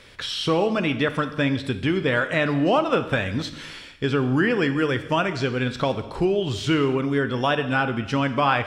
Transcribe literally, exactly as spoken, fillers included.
So many different things to do there, and one of the things is a really, really fun exhibit, and it's called the Cool Zoo, and we are delighted now to be joined by